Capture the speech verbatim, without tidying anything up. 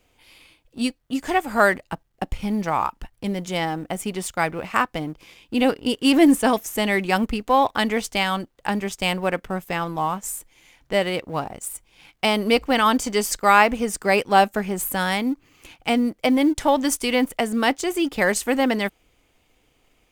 You you could have heard a, a pin drop in the gym as he described what happened. You know, e- even self-centered young people understand understand what a profound loss that it was. And Mick went on to describe his great love for his son, and and then told the students as much as he cares for them and their